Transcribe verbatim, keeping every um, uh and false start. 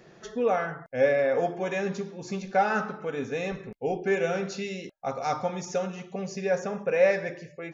particular, é, ou perante o sindicato, por exemplo, ou perante a, a comissão de conciliação prévia que foi